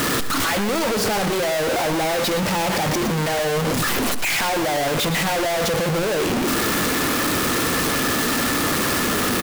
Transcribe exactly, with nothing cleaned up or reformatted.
I knew it was going to be a, a large impact. I didn't know how large and how large of a void.